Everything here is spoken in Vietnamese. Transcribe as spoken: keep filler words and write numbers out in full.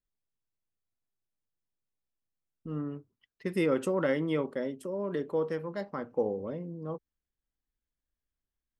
Ừ. Thế thì ở chỗ đấy nhiều cái chỗ deco theo phong cách hoài cổ ấy, nó